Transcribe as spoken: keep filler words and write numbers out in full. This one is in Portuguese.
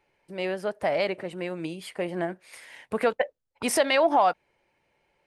meio esotéricas, meio místicas, né? Porque eu te- isso é meio um hobby.